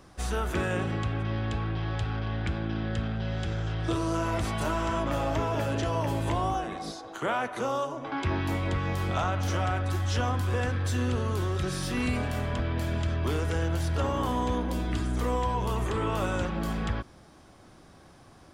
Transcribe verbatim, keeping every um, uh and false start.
Of it. The last time I heard your voice crackle, I tried to jump into the sea within a stone's throw of ruin.